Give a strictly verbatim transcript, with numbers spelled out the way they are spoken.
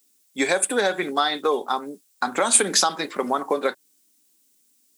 you have to have in mind, though, I'm I'm transferring something from one contract